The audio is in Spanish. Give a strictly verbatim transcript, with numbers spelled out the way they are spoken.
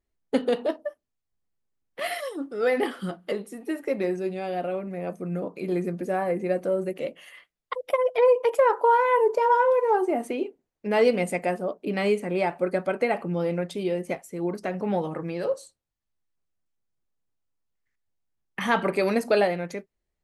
Bueno, el chiste es que en el sueño agarraba un megáfono y les empezaba a decir a todos de que: "Hay que hay hay que evacuar, ya vámonos", y así. Nadie me hacía caso y nadie salía, porque aparte era como de noche y yo decía: "¿Seguro están como dormidos?". Ajá, porque una escuela de noche